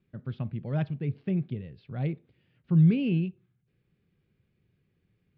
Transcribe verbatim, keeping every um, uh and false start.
for some people, or that's what they think it is, right? For me,